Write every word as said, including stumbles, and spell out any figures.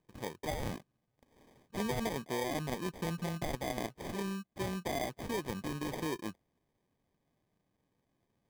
口罩。因为美国每一天通报的新增的确诊病例数